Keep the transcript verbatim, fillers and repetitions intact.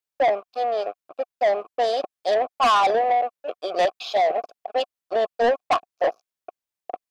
continue to compete in parliamentary elections with little success.